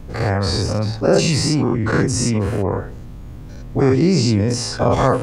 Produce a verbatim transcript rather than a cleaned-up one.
cameras. Let's see what we couldn't see before. With these units, apart